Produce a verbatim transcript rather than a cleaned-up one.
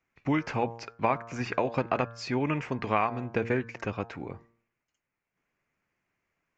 Bulthaupt wagte sich auch an Adaptionen von Dramen der Weltliteratur.